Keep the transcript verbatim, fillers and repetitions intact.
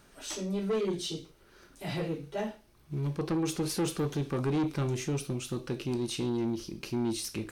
что не вылечить грипп, да? Ну, потому что все, что ты по грипп, там еще что-то, такие лечения химические,